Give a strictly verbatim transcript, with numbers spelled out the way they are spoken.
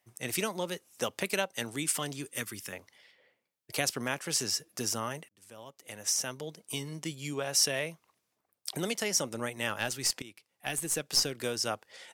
And if you don't love it, they'll pick it up and refund you everything. The Casper mattress is designed, developed, and assembled in the U S A. And let me tell you something right now, as we speak, as this episode goes up,